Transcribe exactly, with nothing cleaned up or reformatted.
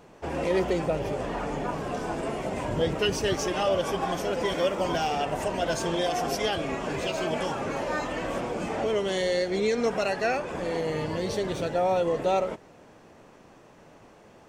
en esta instancia. La instancia del Senado de las últimas horas tiene que ver con la reforma de la seguridad social, ya se votó. Bueno, me, viniendo para acá, eh, me dicen que se acaba de votar